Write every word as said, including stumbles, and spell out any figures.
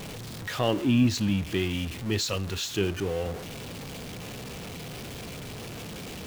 can't easily be misunderstood or